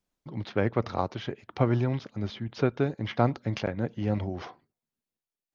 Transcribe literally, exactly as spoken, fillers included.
Um zwei quadratische Eckpavillons an der Südseite entstand ein kleiner Ehrenhof.